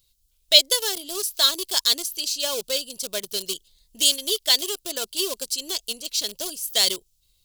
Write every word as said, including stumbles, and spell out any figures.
పెద్దవారిలో స్థానిక అనస్థీషియా ఉపయోగించబడుతుంది, దీనిని కనురెప్పలోకి ఒక చిన్న ఇంజెక్షన్తో ఇస్తారు.